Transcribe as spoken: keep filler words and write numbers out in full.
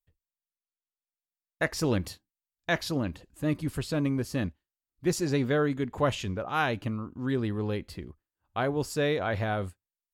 Excellent. Excellent. Thank you for sending this in. This is a very good question that I can really relate to. I will say I have